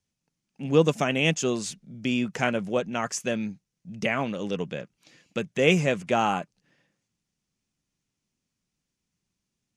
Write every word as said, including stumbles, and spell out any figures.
will the financials be kind of what knocks them down a little bit? But they have got